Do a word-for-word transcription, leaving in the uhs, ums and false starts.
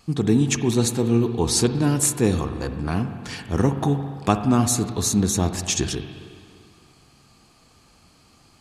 To deníčku zastavil o sedmnáctého ledna roku patnáct set osmdesát čtyři.